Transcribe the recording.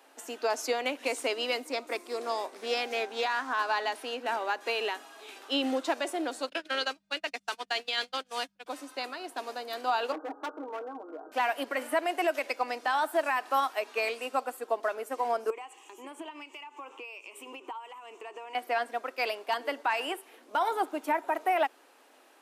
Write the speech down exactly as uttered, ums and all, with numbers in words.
situaciones que se viven siempre que uno viene, viaja, va a las islas o va a Tela. Y muchas veces nosotros no nos damos cuenta que estamos dañando nuestro ecosistema y estamos dañando algo que es patrimonio mundial. Claro, y precisamente lo que te comentaba hace rato, eh, que él dijo que su compromiso con Honduras no solamente era porque es invitado a las aventuras de Don Esteban, sino porque le encanta el país. Vamos a escuchar parte de la...